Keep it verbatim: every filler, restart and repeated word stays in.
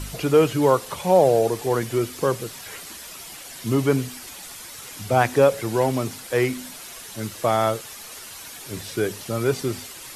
to those who are called according to his purpose. Moving back up to Romans eight and five and six. Now this is